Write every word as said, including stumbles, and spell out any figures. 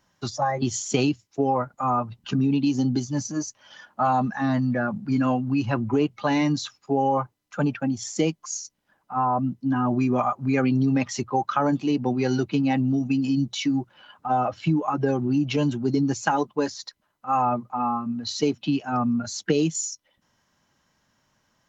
society safe for uh, communities and businesses. Um, and, uh, you know, we have great plans for twenty twenty-six. Um, now we were we are in New Mexico currently, but we are looking at moving into uh, a few other regions within the Southwest uh, um, safety um, space.